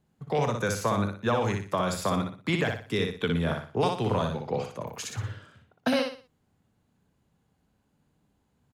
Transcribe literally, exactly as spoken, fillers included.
kohdatessaan ja ohittaessaan pidäkkeettömiä laturaivokohtauksia?